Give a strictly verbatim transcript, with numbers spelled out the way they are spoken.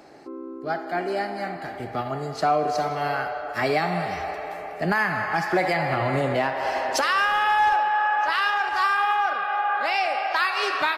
Buat kalian yang gak dibangunin sahur sama ayam, ya, tenang, Mas Black yang bangunin ya. Sahur, sahur, sahur. Hei, tangi bang.